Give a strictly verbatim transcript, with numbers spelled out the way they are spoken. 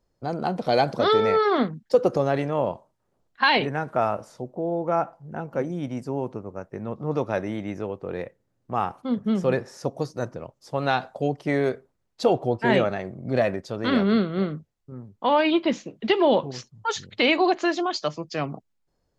なん、なんとかなんとかっていうね、うん。ちょっと隣の、で、はい。なんか、そこが、なんかいいリゾートとかって、の、のどかでいいリゾートで、まあ、うん、うん。それ、そこ、なんていうの、そんな高級、超高級はい。ではないぐらいでちょうどいいなうん、うん、うと思って。ん。うん。ああ、いいですね。でも、そうそうそう。少しくて英語が通じました、そちらも。